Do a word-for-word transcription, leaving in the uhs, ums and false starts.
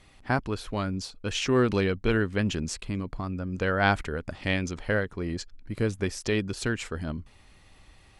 Hapless ones, assuredly a bitter vengeance came upon them thereafter at the hands of Heracles, because they stayed the search for him.